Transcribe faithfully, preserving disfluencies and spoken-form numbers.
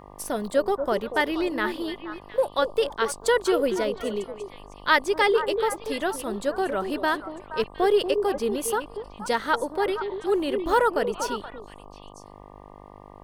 ସଂଯୋଗ କରିପାରିଲି ନାହିଁ, ମୁଁ ଅତି ଆଶ୍ଚର୍ଯ୍ୟ ହୋଇଯାଇଥିଲି। ଆଜିକାଲି ଏକ ସ୍ଥିର ସଂଯୋଗ ରହିବା ଏପରି ଏକ ଜିନିଷ ଯାହା ଉପରେ ମୁଁ ନିର୍ଭର କରିଛି।